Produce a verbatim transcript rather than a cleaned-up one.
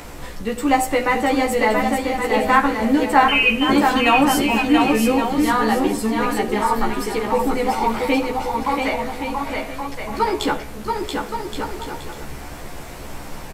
de tout l'aspect matériel de la vie, elle parle notamment des finances, des finances, nos biens, la maison, et cetera. Enfin, tout ce qui est profondément ancré en terre. Donc, donc, donc,